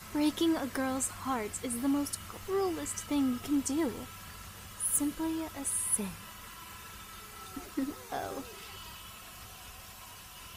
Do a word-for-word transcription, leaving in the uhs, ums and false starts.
Breaking a girl's heart is the most cruelest thing you can do. Simply a sin. Oh.